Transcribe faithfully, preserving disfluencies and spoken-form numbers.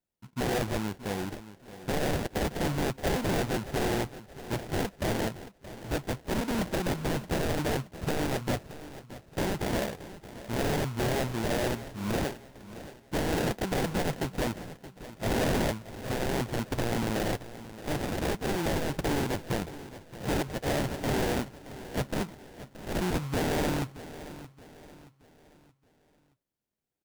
more than you think.